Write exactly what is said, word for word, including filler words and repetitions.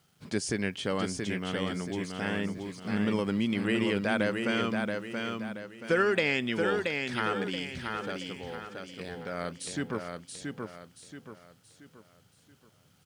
Just sitting there chilling, just sitting there chilling, Wu-Stein, in the middle of the Mutiny Radio dot F M, third annual third annual comedy festival, and uh, super, super, super, super.